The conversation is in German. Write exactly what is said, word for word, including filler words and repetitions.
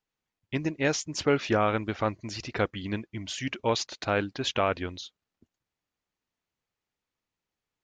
In den ersten zwölf Jahren befanden sich die Kabinen im Südostteil des Stadions.